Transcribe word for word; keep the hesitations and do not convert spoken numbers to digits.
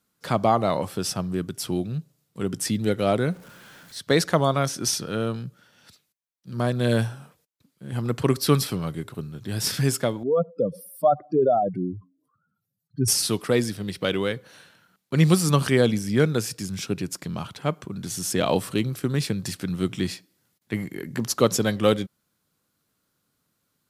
Cabana Office haben wir bezogen oder beziehen wir gerade. Space Cabanas ist ähm, meine, wir haben eine Produktionsfirma gegründet. Die heißt Space Cabana. What the fuck did I do? Das ist so crazy für mich, by the way. Und ich muss es noch realisieren, dass ich diesen Schritt jetzt gemacht habe. Und das ist sehr aufregend für mich. Und ich bin wirklich, da gibt es Gott sei Dank Leute,